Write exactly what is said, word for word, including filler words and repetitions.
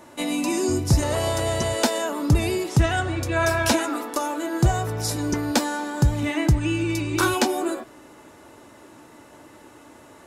You tell me, tell me, girl, can we fall in love tonight? Can we? I wanna